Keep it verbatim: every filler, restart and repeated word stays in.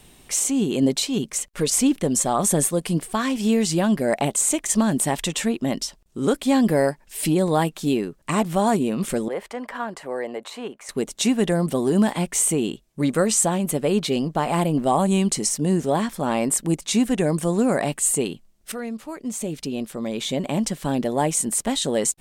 C in the cheeks perceived themselves as looking five years younger at six months after treatment. Look younger, feel like you. Add volume for lift and contour in the cheeks with Juvederm Voluma X C. Reverse signs of aging by adding volume to smooth laugh lines with Juvederm Volure X C. For important safety information and to find a licensed specialist,